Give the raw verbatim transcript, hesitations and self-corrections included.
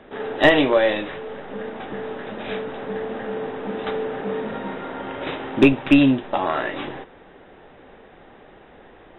Anyways. Big Bean Fine.